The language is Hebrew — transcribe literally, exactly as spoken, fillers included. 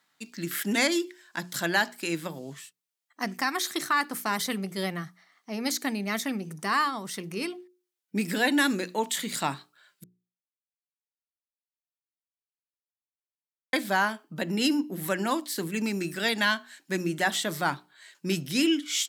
לפני התחלת כאב הראש. עד כמה שכיחה התופעה של מיגרנה? האם יש כאן עניין של מגדר או של גיל? מיגרנה מאוד שכיחה. בנים ובנות סובלים ממיגרנה במידה שווה. מגיל